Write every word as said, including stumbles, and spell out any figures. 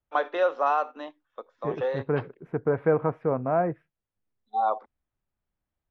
mais pesado, né? Facção já é. Você prefere, você prefere Racionais? Ah,